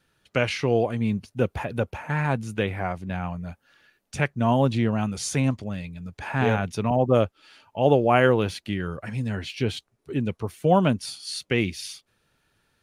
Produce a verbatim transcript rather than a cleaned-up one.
special. I mean, the the pads they have now and the technology around the sampling and the pads yeah. and all the all the wireless gear. I mean, there's just in the performance space,